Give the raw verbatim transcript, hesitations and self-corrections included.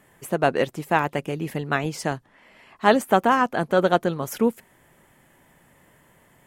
بسبب ارتفاع تكاليف المعيشة. هل استطاعت أن تضغط المصروف